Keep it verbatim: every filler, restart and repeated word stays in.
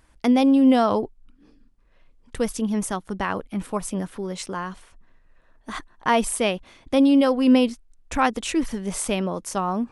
And then you know, twisting himself about and forcing a foolish laugh. I say, then you know we may try the truth of this same old song.